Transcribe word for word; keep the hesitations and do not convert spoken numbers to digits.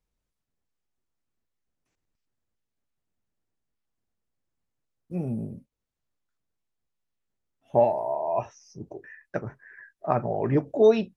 うん。はあ、すごい。だから、あの、旅行行っ